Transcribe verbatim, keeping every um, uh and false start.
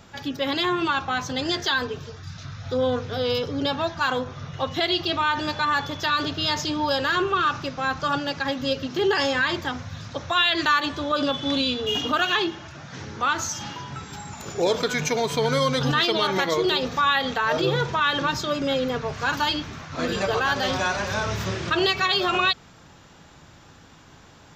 की पहने हमारे पास नहीं है चांदी की, तो उन्हें वो करो। और फिर के बाद में कहा थे चांदी की ऐसी हुए ना अम्मा आपके पास, तो हमने कहीं देखी थी लाए आई था, तो पायल डाली तो वही में पूरी घोर गई बस। और कछु सोने होने को नहीं, और कछु नहीं, पायल डाली है, पायल बस वही में इन्हें वो कर दी, गला दी। हमने कही हमारे